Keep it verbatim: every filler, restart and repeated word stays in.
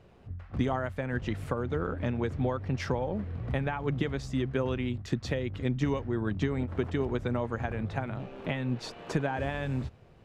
the R F energy further and with more control, and that would give us the ability to take and do what we were doing, but do it with an overhead antenna. And to that end,